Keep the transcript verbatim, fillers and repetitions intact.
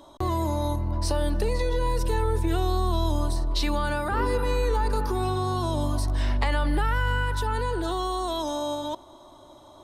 Certain things you just can't refuse. She wanna ride me like a cruise, and I'm not trying to lose.